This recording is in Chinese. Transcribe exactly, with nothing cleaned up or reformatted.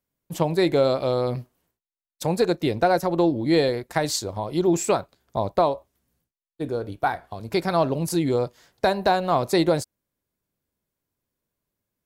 从这个呃，从这个点大概差不多五月开始哈，一路算哦，到这个礼拜哦，你可以看到融资余额单单啊这一段。